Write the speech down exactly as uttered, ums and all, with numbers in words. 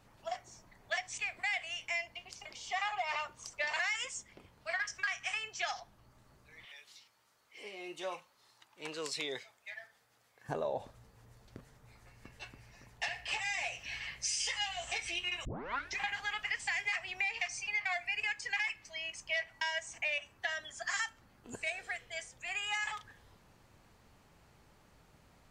let's let's get ready and do some shout-outs, guys. Where's my angel? There he is. Hey, Angel. Angel's here. Hello. Okay, so if you enjoyed a little bit of something that we may have seen in our video tonight, please give us a thumbs up. Favorite this video.